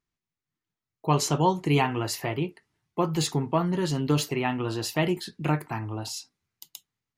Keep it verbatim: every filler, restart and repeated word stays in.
Qualsevol triangle esfèric pot descompondre's en dos triangles esfèrics rectangles.